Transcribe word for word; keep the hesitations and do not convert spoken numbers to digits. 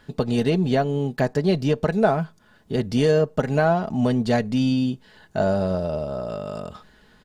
pengirim yang katanya dia pernah ya dia pernah menjadi uh,